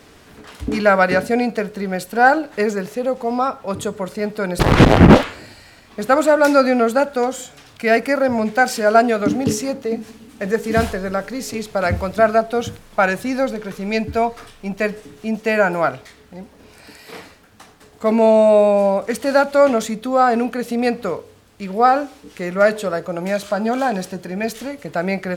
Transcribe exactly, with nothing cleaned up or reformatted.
y la variación intertrimestral es del cero coma ocho por ciento en este periodo. Estamos hablando de unos datos que hay que remontarse al año dos mil siete, es decir, antes de la crisis, para encontrar datos parecidos de crecimiento inter, interanual. Como este dato nos sitúa en un crecimiento igual que lo ha hecho la economía española en este trimestre, que también crece